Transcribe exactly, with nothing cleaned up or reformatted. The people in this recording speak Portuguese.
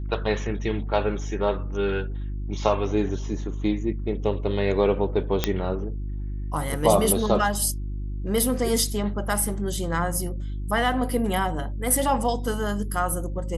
também senti um bocado a necessidade de começar a fazer exercício físico, então também agora voltei para o ginásio. Olha, mas Epá, mesmo mas não sabe, vais, mesmo não tenhas tempo para estar sempre no ginásio, vai dar uma caminhada, nem seja à volta da- de casa, do quarteirão.